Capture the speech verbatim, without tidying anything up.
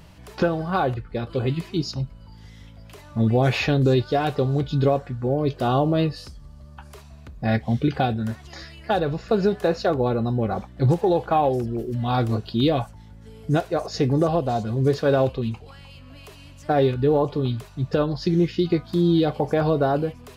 tão hard, porque a torre é difícil, hein? Não vou achando aí que ah, tem um monte de drop bom e tal, mas é complicado, né? Cara, eu vou fazer o teste agora, na moral. Eu vou colocar o, o mago aqui, ó. Na ó, segunda rodada, vamos ver se vai dar auto-win. Aí, deu auto-win. Então significa que a qualquer rodada